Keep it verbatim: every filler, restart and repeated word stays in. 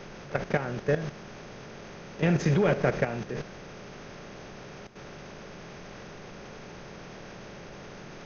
attaccante, e anzi due attaccanti.